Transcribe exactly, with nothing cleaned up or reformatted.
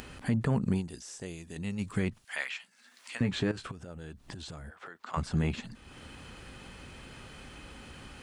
I don't mean to say that any great passion can exist without a desire for consummation.